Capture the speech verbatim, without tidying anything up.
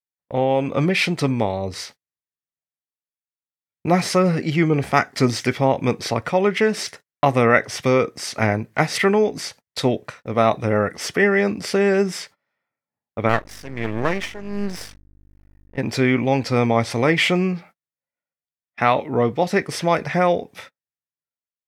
On a mission to Mars. NASA Human Factors Department psychologist, other experts, and astronauts talk about their experiences, about simulations into long-term isolation, how robotics might help,